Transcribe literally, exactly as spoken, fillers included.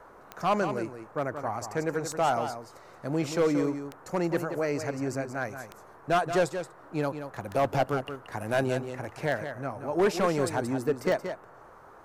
commonly run across, ten different styles, and we show you twenty different ways how to use that knife. Not just, you know, cut a bell pepper, cut an onion, cut a carrot. No, what we're showing you is how to use the tip.